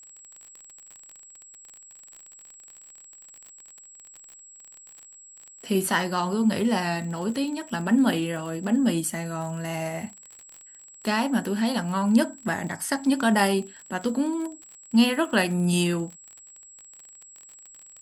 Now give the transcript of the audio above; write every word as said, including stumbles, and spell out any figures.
Thì Sài Gòn tôi nghĩ là nổi tiếng nhất là bánh mì rồi. Bánh mì Sài Gòn là cái mà tôi thấy là ngon nhất và đặc sắc nhất ở đây. Và tôi cũng nghe rất là nhiều